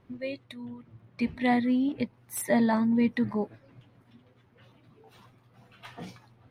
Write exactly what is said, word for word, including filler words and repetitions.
Way to Tipperary, it's a long way to go.